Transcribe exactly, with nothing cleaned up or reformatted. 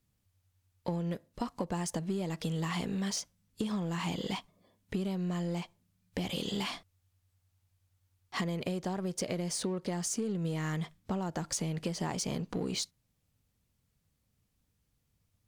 On pakko päästä vieläkin lähemmäs, ihan lähelle, pidemmälle, perille. Hänen ei tarvitse edes sulkea silmiään palatakseen kesäiseen puistoon.